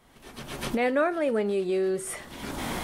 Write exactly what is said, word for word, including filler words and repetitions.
Now normally when you use